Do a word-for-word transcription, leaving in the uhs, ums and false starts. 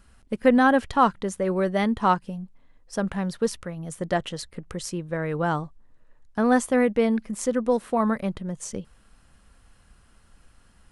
They could not have talked as they were then talking, sometimes whispering as the Duchess could perceive very well, unless there had been considerable former intimacy.